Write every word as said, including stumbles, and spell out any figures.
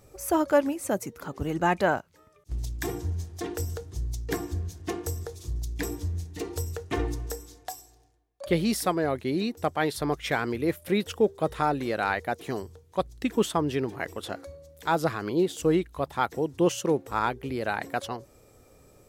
सहकर्मी सचित खकुरेलबाट। केही समय अघि तपाईँ समक्ष हामीले फ्रिजको कथा लिएर आएका थियौँ। कतिको सम्झिनु भएको छ। आज हामी सोही कथाको दोस्रो भाग लिएर आएका छौँ।